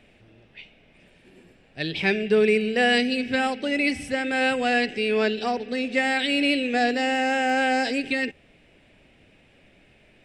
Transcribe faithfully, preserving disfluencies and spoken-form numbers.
الحمد لله فاطر السماوات والأرض جاعل الملائكة